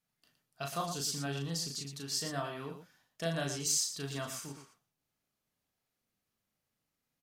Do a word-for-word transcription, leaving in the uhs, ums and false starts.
À force de s'imaginer ce type de scénario, Thanasis devient fou.